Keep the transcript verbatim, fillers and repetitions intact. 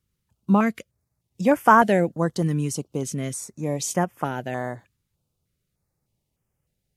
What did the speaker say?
Mark, your father worked in the music business, your stepfather.